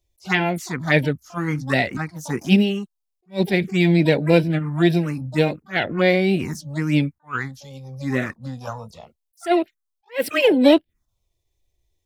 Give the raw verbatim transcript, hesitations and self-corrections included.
township has approved that. Like I said, any multifamily that wasn't originally built that way is really important for you to do that due diligence. So as we look